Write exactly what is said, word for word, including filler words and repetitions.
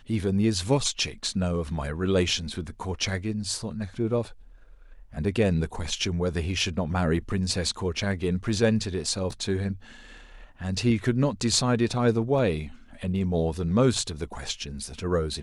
Even the izvostchiks know of my relations with the Korchagins, thought Nekhludov. And again the question whether he should not marry Princess Korchagin presented itself to him, and he could not decide it either way, any more than most of the questions that arose in